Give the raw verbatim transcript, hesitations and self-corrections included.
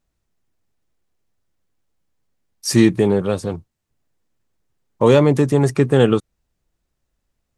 Sí, tienes razón. Obviamente tienes que tener los